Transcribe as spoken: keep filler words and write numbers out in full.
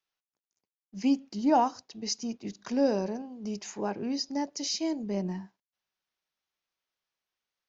Wyt ljocht bestiet út kleuren dy't foar ús net te sjen binne.